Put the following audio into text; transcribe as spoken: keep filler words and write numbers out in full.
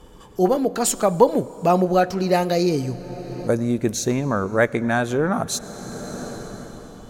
Oba mukaso ka bomu bamubwatuliranga yeeyo. Whether you could see him or recognize it or not.